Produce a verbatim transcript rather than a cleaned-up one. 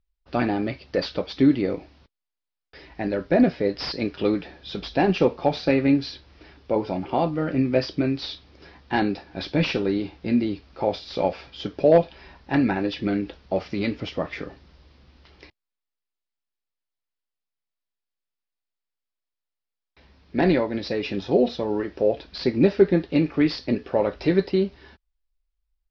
Dynamic Desktop Studio. And their benefits include substantial cost savings, both on hardware investments and especially in the costs of support and management of the infrastructure. Many organizations also report significant increase in productivity